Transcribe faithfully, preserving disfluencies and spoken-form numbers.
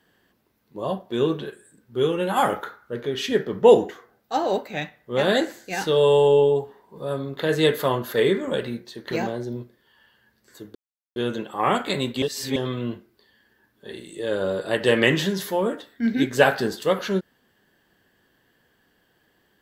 Well, build build an ark, like a ship, a boat. Oh, okay. Right? Yeah. yeah. So, because um, he had found favor, right? He took yeah. him to build an ark, and he gives him uh, dimensions for it, mm-hmm. exact instructions.